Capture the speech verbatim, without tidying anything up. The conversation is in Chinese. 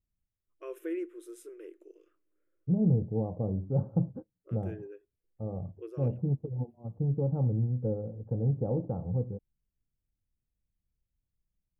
呃，菲利普斯是美国的。那美国啊，不好意思啊。啊，那对对对，呃，我知道。那听说听说他们的可能脚掌或者